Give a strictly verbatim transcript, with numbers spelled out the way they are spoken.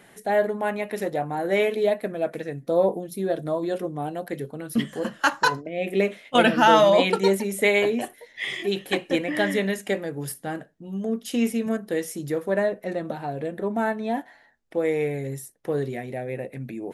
Esta de Rumania que se llama Delia, que me la presentó un cibernovio rumano que yo conocí por Omegle Por en el dos Jao. mil dieciséis y que tiene canciones que me gustan muchísimo. Entonces, si yo fuera el el embajador en Rumania, pues podría ir a ver en vivo